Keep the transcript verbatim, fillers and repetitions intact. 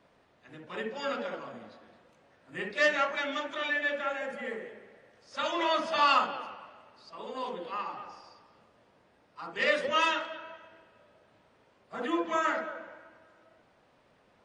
એને પરિપૂર્ણ કરવાની છે. અને એટલે જ આપણે મંત્ર લઈને ચાલે છીએ, સૌનો સાથ, સૌનો વિકાસ. આ દેશમાં હજુ પણ